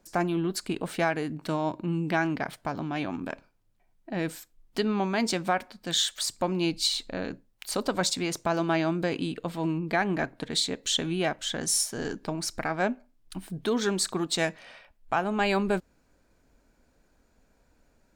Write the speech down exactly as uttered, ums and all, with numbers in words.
staniu ludzkiej ofiary do Nganga w Palomayombe. W tym momencie warto też wspomnieć, co to właściwie jest Palomayombe i owo Nganga, które się przewija przez tą sprawę. W dużym skrócie Palomayombe